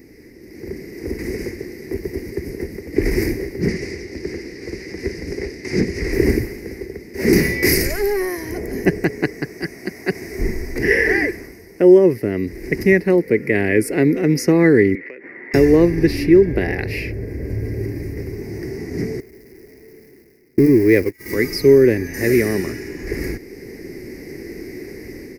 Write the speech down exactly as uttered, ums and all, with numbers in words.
I love them. I can't help it, guys. I'm I'm sorry, but I love the shield bash. Ooh, we have a greatsword and heavy armor.